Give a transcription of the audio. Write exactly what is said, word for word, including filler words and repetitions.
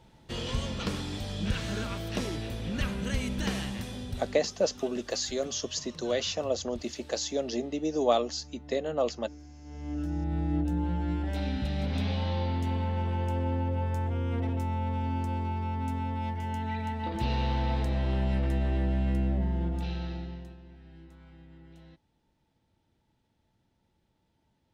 Aquestes publicacions substitueixen les notificacions individuals i tenen els mateixos